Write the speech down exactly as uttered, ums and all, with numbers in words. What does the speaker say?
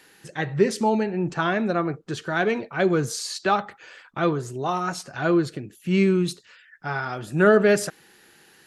At this moment in time that I'm describing, I was stuck. I was lost. I was confused. Uh, I was nervous.